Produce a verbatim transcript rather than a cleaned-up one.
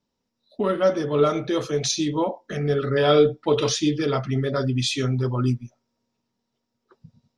Juega de volante ofensivo en el Real Potosí de la Primera División de Bolivia.